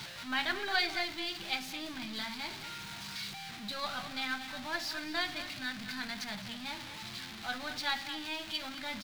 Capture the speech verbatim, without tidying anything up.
madam लोइजल भी एक ऐसी ही महिला है जो अपने आप को बहुत सुंदर दिखना दिखाना चाहती हैं और वो चाहती हैं कि उनका